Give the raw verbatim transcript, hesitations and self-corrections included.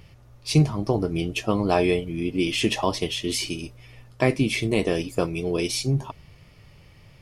新堂洞的名称来源于李氏朝鲜时期该地区内的一个名为新堂